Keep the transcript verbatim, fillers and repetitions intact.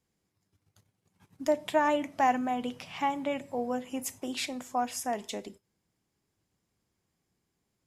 The tried paramedic handed over his patient for surgery.